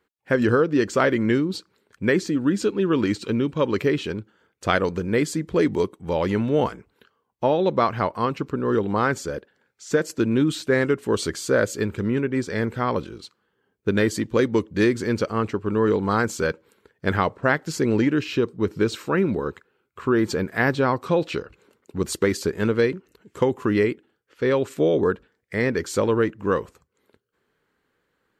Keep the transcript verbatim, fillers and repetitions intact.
Have you heard the exciting news? N A C I recently released a new publication titled The N A C I Playbook Volume one, all about how entrepreneurial mindset sets the new standard for success in communities and colleges. The N A C I Playbook digs into entrepreneurial mindset and how practicing leadership with this framework creates an agile culture with space to innovate, co-create, fail forward, and accelerate growth.